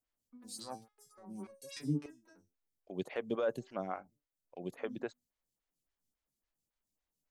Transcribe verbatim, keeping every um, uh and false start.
بالظبط. منتشرين جدا. وبتحب بقى تسمع وبتحب تسمع